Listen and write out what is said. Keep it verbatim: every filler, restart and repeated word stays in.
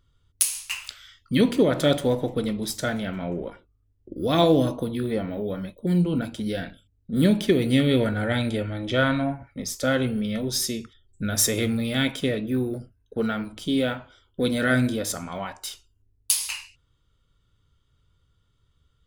Nyuki watatu wako kwenye bustani ya maua. Wao wako juu ya maua mekundu na kijani. Nyuki wenyewe wana rangi ya manjano, mistari mieusi na sehemu yake ya juu kuna mkia wenye rangi ya samawati.